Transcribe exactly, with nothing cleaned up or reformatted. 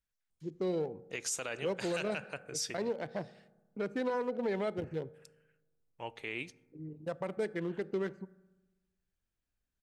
Un poquito Extraño. loco, ¿verdad? Sí. Extraño. Pero sí, no, nunca me llamó la atención. Ok. Y aparte de que nunca tuve